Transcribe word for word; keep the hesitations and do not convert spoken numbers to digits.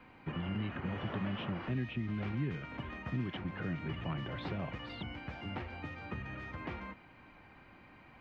The unique multidimensional energy milieu in which we currently find ourselves.